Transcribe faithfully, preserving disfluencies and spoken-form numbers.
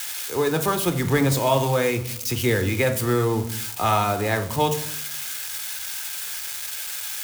In the first book, you bring us all the way to here. You get through uh, the agriculture.